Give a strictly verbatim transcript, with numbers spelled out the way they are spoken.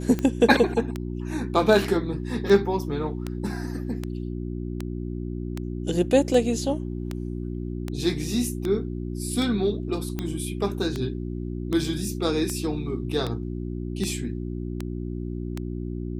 Pas mal comme réponse, mais non. Répète la question. J'existe seulement lorsque je suis partagé, mais je disparais si on me garde. Qui je suis?